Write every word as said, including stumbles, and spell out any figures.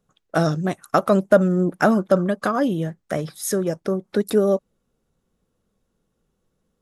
Ờ, mà ở Kon Tum ở Kon Tum nó có gì vậy? Tại xưa giờ tôi tôi chưa